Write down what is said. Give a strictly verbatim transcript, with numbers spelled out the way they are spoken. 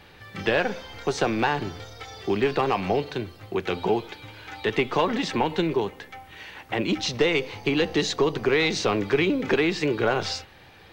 There was a man who lived on a mountain with a goat that he called his mountain goat. And each day he let this goat graze on green grazing grass.